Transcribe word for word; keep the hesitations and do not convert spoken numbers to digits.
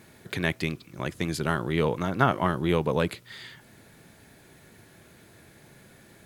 connecting like things that aren't real, not not aren't real, but like